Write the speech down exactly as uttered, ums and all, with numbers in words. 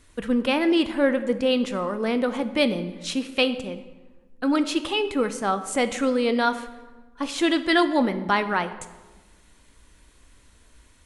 But when Ganymede heard of the danger Orlando had been in, she fainted, and when she came to herself, said truly enough, "I should have been a woman by right."